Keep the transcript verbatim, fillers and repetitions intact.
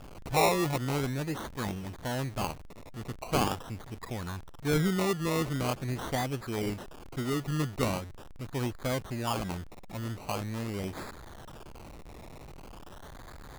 Polly had made another spring and fallen back with a crash into the corner, where he made noise enough in his savage rage to wake him the dead before he fell to Wyman and then finally raced.